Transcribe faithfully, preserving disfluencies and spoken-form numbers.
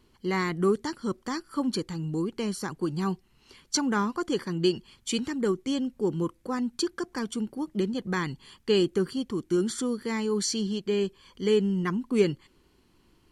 là đối tác hợp tác không trở thành mối đe dọa của nhau. Trong đó có thể khẳng định chuyến thăm đầu tiên của một quan chức cấp cao Trung Quốc đến Nhật Bản kể từ khi Thủ tướng Suga Yoshihide lên nắm quyền